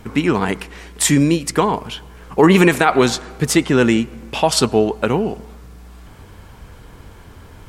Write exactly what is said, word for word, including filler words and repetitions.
be like to meet God, or even if that was particularly possible at all.